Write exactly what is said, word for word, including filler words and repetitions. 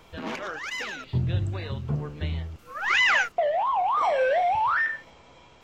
And on earth peace, goodwill toward men.